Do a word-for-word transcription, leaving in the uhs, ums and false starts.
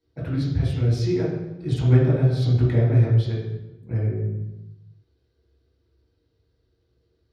at du ligesom personaliserer instrumenterne, som du gerne vil have dem selv.